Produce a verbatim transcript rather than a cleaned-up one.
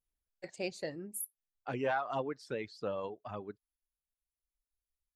Expectations. Uh, yeah, I would say so. I would